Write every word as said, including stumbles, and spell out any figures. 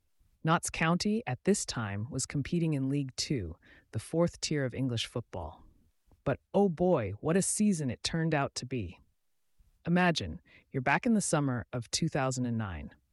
Notts County, at this time, was competing in League Two, the fourth tier of English football. But oh boy, what a season it turned out to be. Imagine, you're back in the summer of two thousand nine.